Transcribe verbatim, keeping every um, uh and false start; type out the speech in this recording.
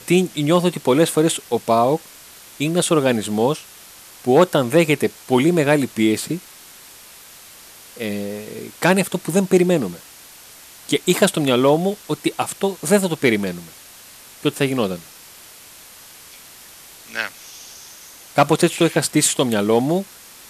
τι νιώθω ότι πολλές φορές ο ΠΑΟΚ είναι ένας οργανισμός που όταν δέχεται πολύ μεγάλη πίεση ε, κάνει αυτό που δεν περιμένουμε. Και είχα στο μυαλό μου ότι αυτό δεν θα το περιμένουμε και ότι θα γινόταν. Ναι. Κάπως έτσι το είχα στήσει στο μυαλό μου